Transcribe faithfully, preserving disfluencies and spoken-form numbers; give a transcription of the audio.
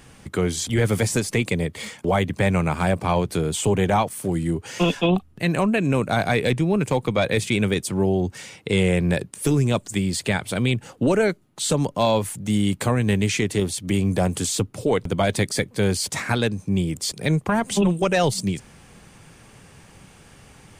because you have a vested stake in it. Why depend on a higher power to sort it out for you? Mm-hmm. And on that note, I, I do want to talk about S G Innovate's role in filling up these gaps. I mean, what are some of the current initiatives being done to support the biotech sector's talent needs? And perhaps what else needs?